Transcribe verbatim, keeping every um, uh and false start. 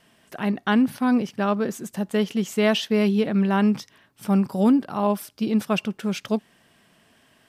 Ein Anfang. Ich glaube, es ist tatsächlich sehr schwer, hier im Land von Grund auf die Infrastruktur strukturiert